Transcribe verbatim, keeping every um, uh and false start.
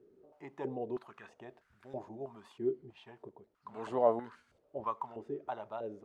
et tellement d'autres casquettes. Bonjour, monsieur Michel Cocotte. Bonjour à vous. On va commencer à la base.